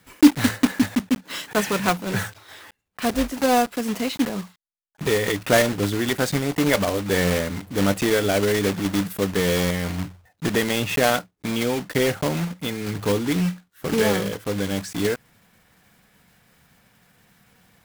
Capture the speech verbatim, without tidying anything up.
That's what happens. How did the presentation go? The client was really fascinating about the the material library that we did for the the dementia new care home in Kolding for yeah. the for the next year.